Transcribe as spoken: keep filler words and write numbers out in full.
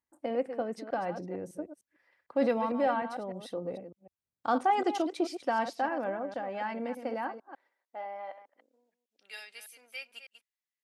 Evet, kauçuk ağacı diyorsun. Kocaman bir ağaç olmuş oluyor. Antalya'da çok çeşitli ağaçlar var Olcay. Yani mesela eee, gövdesinde dik